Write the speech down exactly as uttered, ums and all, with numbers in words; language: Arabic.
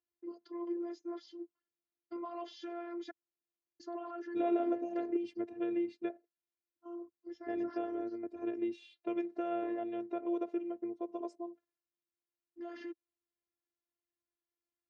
ما اعرفش مش صراحة لا لا ما تحرقليش ما تحرقليش لا يعني انت ما تحرقليش. طب انت يعني انت هو ده فيلمك المفضل اصلا؟